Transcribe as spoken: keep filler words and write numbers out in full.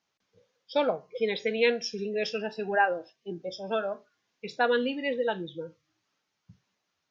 Solo quienes tenían sus ingresos asegurados en pesos oro estaban libres de la misma.